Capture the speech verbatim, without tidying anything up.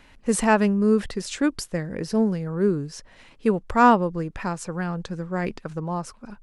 His having moved his troops there is only a ruse. He will probably pass around to the right of the Moskva.